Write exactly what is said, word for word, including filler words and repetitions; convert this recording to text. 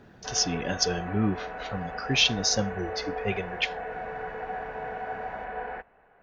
to see as a move from the Christian assembly to pagan ritual.